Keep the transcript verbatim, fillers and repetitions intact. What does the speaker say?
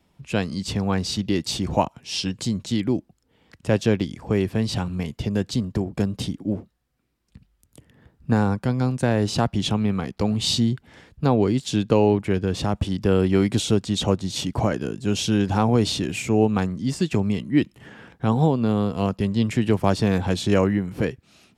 赚一千万系列企划实进记录，在这里会分享每天的进度跟体悟。那刚刚在虾皮上面买东西，那我一直都觉得虾皮的有一个设计超级奇怪的，就是它会写说满一四九免运，然后呢，呃，点进去就发现还是要运费。